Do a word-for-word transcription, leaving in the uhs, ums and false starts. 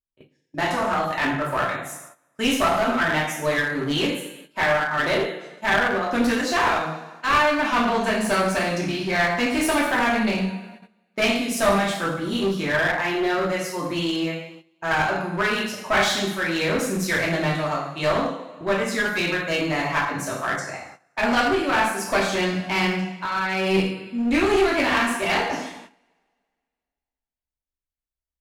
Mental health and performance. Please welcome our next lawyer who leads, Kara Hardin. Kara, welcome to the show. I'm humbled and so excited to be here. Thank you so much for having me. Thank you so much for being here. I know this will be uh, a great question for you since you're in the mental health field. What is your favorite thing that happened so far today? I love that you asked this question, and I knew you were going to ask it.